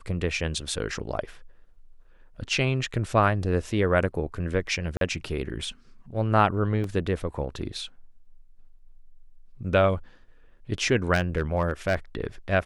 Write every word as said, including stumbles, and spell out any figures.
conditions of social life. A change confined to the theoretical conviction of educators will not remove the difficulties, though it should render more effective efforts